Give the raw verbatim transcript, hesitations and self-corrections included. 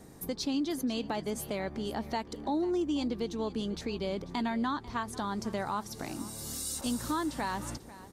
The changes made by this therapy affect only the individual being treated and are not passed on to their offspring. In contrast,